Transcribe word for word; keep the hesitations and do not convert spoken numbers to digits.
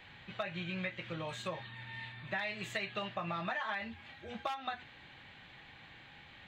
pagiging metikuloso. Dahil isa itong pamamaraan upang mat